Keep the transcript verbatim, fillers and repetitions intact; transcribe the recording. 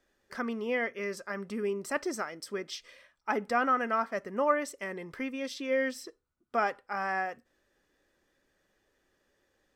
coming year is I'm doing set designs, which I've done on and off at the Norris and in previous years, but uh,